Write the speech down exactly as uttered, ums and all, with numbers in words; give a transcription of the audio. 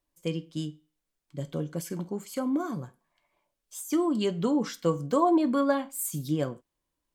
старики. Да только сынку все мало. Всю еду, что в доме была, съел.